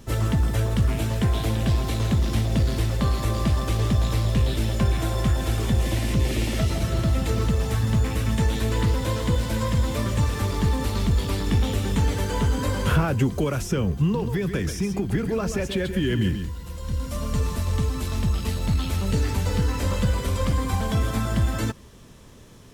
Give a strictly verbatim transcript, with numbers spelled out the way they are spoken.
Rádio Coração, noventa e cinco vírgula sete F M.